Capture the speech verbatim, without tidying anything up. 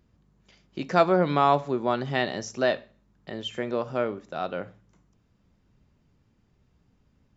He covered her mouth with one hand and slapped and strangled her with the other.